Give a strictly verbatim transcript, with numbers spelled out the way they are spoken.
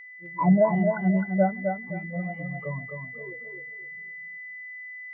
I know I'm coming from, I know where I'm going.